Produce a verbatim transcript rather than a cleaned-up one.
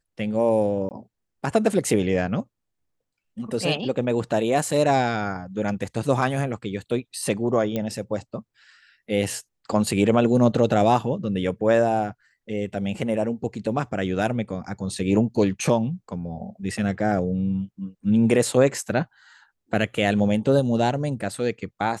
tengo bastante flexibilidad, ¿no? Entonces, lo Ok. que me gustaría hacer a- durante estos dos años en los que yo estoy seguro ahí en ese puesto es conseguirme algún otro trabajo donde yo pueda eh, también generar un poquito más para ayudarme con- a conseguir un colchón, como dicen acá, un, un ingreso extra, para que al momento de mudarme, en caso de que pase